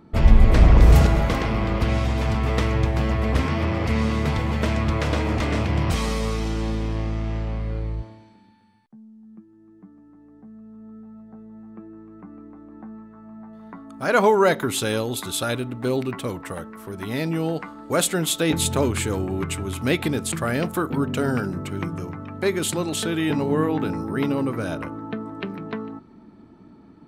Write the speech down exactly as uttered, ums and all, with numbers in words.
Idaho Wrecker Sales decided to build a tow truck for the annual Western States Tow Show, which was making its triumphant return to the biggest little city in the world in Reno, Nevada.